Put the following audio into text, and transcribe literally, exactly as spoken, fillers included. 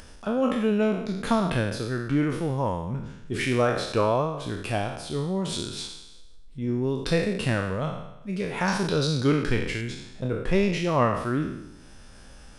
I want her to note the contents of her beautiful home, if she likes dogs or cats or horses. You will take a camera and get half a dozen good pictures and a page yarn for each.